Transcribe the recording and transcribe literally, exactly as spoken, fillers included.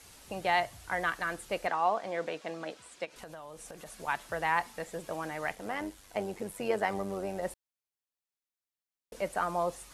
can get are not nonstick at all, and your bacon might stick to those, so just watch for that. This is the one I recommend. And you can see as I'm removing this, it's almost